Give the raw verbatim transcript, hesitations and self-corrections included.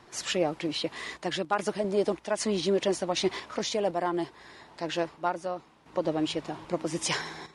sprzyja oczywiście. Także bardzo chętnie tą trasą jeździmy, często właśnie Chrościele, Barany. Także bardzo podoba mi się ta propozycja.